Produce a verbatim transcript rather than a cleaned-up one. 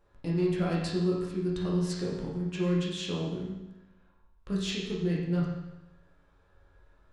Emmy tried to look through the telescope over George's shoulder, but she could make nothing.